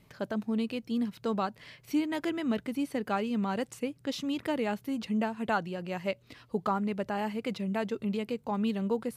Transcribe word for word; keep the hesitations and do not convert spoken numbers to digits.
ख़त्म होने के तीन हफ्तों बाद श्रीनगर में मरकजी सरकारी इमारत से कश्मीर का रियासती झंडा हटा दिया गया है। हुकाम ने बताया है कि झंडा जो इंडिया के कौमी रंगों के